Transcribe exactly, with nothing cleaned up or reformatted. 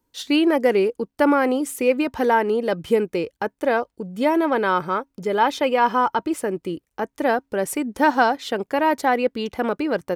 श्रीनगरे उत्तमानि सेव्यफलानि लभ्यन्ते अत्र उद्यानवनाः जलाशयाः अपि सन्ति अत्र प्रसिद्धः शङ्कराचार्यपीठमपि वर्तते।